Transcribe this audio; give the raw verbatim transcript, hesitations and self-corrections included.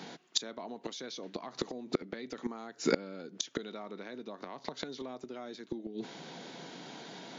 Ze hebben allemaal processen op de achtergrond beter gemaakt. Uh, ze kunnen daardoor de hele dag de hartslagsensor laten draaien, zegt Google.